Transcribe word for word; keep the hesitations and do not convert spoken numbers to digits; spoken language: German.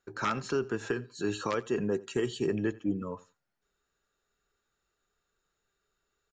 Die Kanzel befindet sich heute in der Kirche in Litvínov.